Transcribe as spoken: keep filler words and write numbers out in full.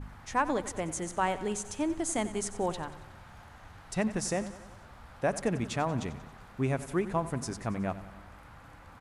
Travel expenses by at least ten percent this quarter. ten percent? That's going to be challenging. We have three conferences coming up.